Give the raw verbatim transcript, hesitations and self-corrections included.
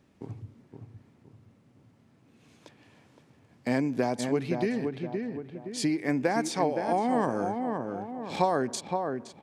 And that's and what he that's did. What he did. See, and that's how our hearts, hearts